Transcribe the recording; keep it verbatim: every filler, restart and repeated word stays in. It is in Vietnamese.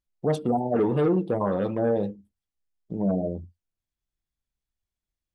Westlife đủ thứ, trời ơi mê. Nhưng mà